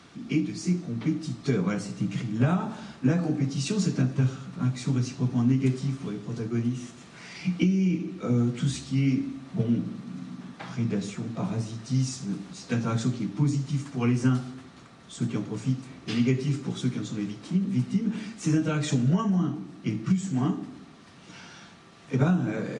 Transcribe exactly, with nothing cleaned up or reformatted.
et de ses compétiteurs. Voilà, c'est écrit là. La compétition, cette interaction réciproquement négative pour les protagonistes. Et euh, tout ce qui est, bon, prédation, parasitisme, cette interaction qui est positive pour les uns, ceux qui en profitent, et négative pour ceux qui en sont les victimes, victimes. Ces interactions moins moins et plus moins, eh ben, euh,